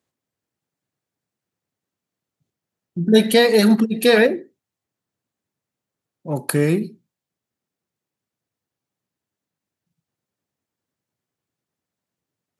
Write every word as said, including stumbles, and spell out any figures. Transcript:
¿Un Play qué? ¿Es un Play qué, ve? Ok.